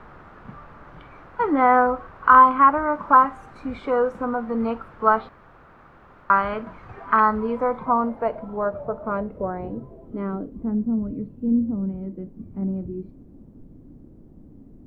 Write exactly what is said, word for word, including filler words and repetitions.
Hello, I had a request to show some of the N Y X blush side, and these are tones that could work for contouring. Now, it depends on what your skin tone is, if any of these